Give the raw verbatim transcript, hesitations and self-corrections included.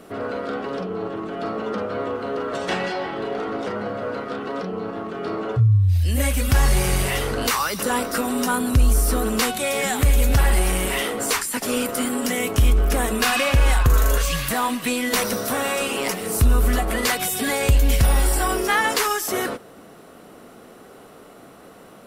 내게 말해 너의 달콤한 미소는 내게 내게 말해 속삭이듯 내 귓가에 말해 Don't be like a prey Smooth like a, like a snake